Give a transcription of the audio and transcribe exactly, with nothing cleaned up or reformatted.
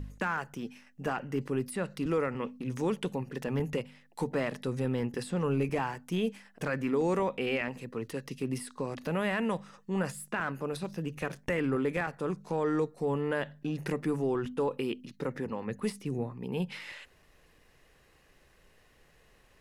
da dei poliziotti. Loro hanno il volto completamente coperto, ovviamente sono legati tra di loro e anche i poliziotti che li scortano, e hanno una stampa, una sorta di cartello legato al collo con il proprio volto e il proprio nome. Questi uomini